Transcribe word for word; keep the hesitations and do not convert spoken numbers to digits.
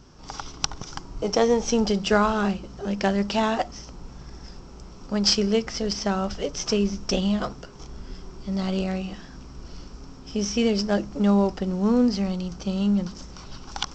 It doesn't seem to dry like other cats. When she licks herself, it stays damp in that area. You see there's no, no open wounds or anything, and